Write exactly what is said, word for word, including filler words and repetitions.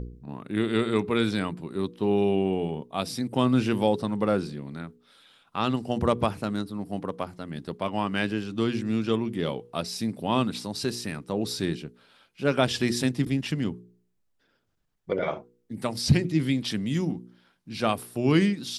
Eu, eu, eu, por exemplo, eu tô há cinco anos de volta no Brasil, né? Ah, não compro apartamento, não compro apartamento. Eu pago uma média de dois mil de aluguel. Há cinco anos são sessenta, ou seja, já gastei cento e vinte mil. Bravo. Então, cento e vinte mil já foi